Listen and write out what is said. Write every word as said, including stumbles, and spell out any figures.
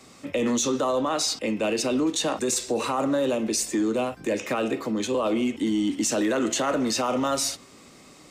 en un soldado más, en dar esa lucha, despojarme de la investidura de alcalde como hizo David y, y salir a luchar. Mis armas